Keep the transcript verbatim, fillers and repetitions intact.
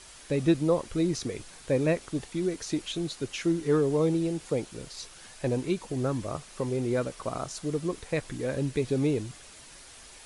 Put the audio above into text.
They did not please me. They lacked with few exceptions the true Erewhonian frankness, and an equal number, from any other class, would have looked happier and better men.